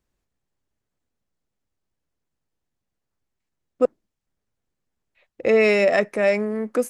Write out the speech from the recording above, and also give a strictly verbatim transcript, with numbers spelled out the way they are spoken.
Pues, eh, acá en Costa